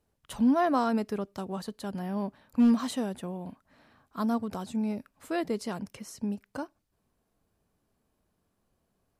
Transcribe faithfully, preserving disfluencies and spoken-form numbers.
정말 마음에 들었다고 하셨잖아요. 그럼 하셔야죠. 안 하고 나중에 후회되지 않겠습니까?